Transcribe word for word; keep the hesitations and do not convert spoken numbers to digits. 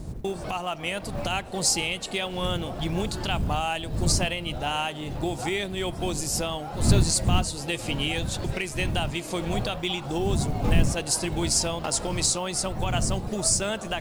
O parlamento está consciente que é um ano de muito trabalho, com serenidade, governo e oposição com seus espaços definidos. O presidente Davi foi muito habilidoso nessa distribuição. As comissões são o coração pulsante da